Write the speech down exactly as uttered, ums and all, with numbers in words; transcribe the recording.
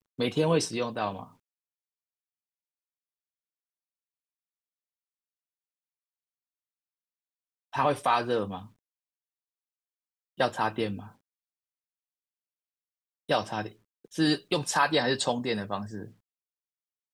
每天会使用到吗？它会发热吗？要插电吗？要插电，是用插电还是充电的方式？